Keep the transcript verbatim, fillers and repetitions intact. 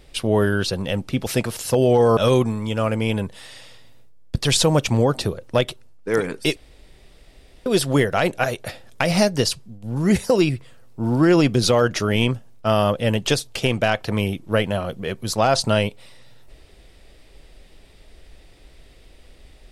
warriors, and, and people think of Thor, Odin, you know what I mean? And but there's so much more to it. Like there is. It, it was weird. I, I I had this really, really bizarre dream, uh, and it just came back to me right now. It, it was last night.